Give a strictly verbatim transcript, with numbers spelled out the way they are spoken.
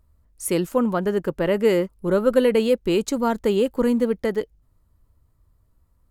Cellphone வந்ததுக்கு பிறகு உறவுகளிடையே பேச்சுவார்த்தையே குறைந்துவிட்டது.